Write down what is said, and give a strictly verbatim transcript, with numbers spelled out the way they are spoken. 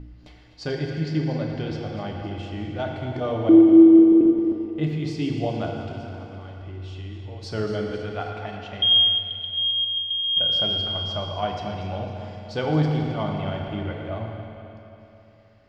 So if you see one that does have an I P issue, that can go away. If you see one that doesn't have an I P issue, also remember that that can change. That sellers can't sell the item anymore. So always keep an eye on the I P radar.